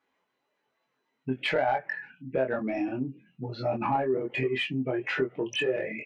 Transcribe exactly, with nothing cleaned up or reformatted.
The track "Better Man" was on high rotation by Triple J.